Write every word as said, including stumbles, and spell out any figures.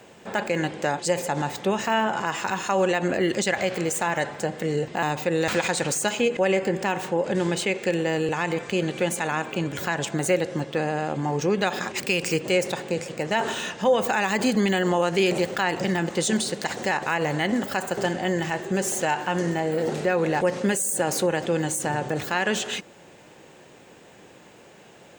كانت جلسة مفتوحة حول الإجراءات اللي صارت في في الحجر الصحي، ولكن تعرفوا إنه مشاكل العالقين التوانسة العالقين بالخارج ما زالت موجودة. حكاية لي تيست وحكاية لي كذا، هو في العديد من المواضيع اللي قال إنها ما تجمش تحكى علنا، خاصة إنها تمس أمن الدولة وتمس صورة تونس بالخارج.